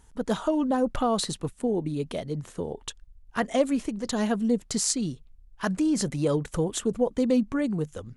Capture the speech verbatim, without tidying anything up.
but the whole now passes before me again in thought, and everything that I have lived to see, and these are the old thoughts with what they may bring with them.